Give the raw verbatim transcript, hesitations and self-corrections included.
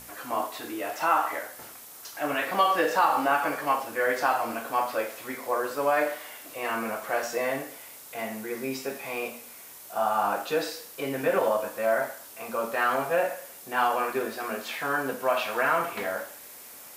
come up to the uh, top here. And when I come up to the top, I'm not going to come up to the very top. I'm going to come up to like three quarters of the way, and I'm going to press in and release the paint uh, just in the middle of it there and go down with it. Now what I'm going to do is I'm going to turn the brush around here